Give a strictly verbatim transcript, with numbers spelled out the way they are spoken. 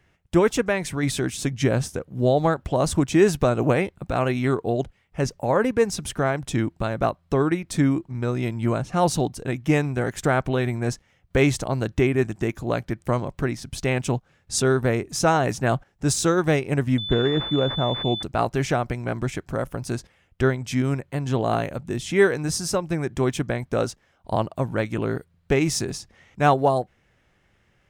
Deutsche Bank's research suggests that Walmart Plus, which is, by the way, about a year old, has already been subscribed to by about thirty-two million U S households. And again, they're extrapolating this based on the data that they collected from a pretty substantial survey size. Now, the survey interviewed various U S households about their shopping membership preferences during June and July of this year, and this is something that Deutsche Bank does on a regular basis. Now, while